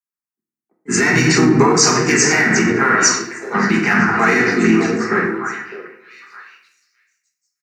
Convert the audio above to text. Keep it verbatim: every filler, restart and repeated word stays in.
Then he took both of his hands in hers and began quietly to pray.